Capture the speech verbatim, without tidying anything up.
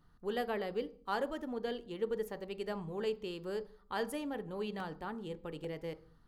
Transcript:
உலகளவில் அறுபது முதல் எழுபது சதவிகிதம் மூளைத்தேய்வு அல்சைமர் நோயினால் தான் ஏற்படுகிறது.